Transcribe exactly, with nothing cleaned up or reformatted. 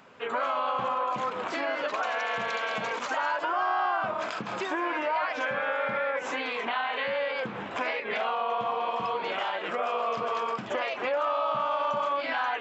Road to the place I belong, to the Church United. Take me home, United Road. Take me home.